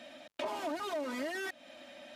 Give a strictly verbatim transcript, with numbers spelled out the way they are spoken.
Oh, hello, man.